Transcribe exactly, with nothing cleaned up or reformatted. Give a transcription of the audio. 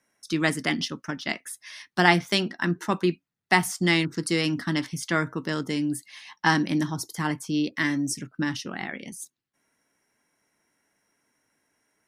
do residential projects. But I think I'm probably best known for doing kind of historical buildings um, in the hospitality and sort of commercial areas.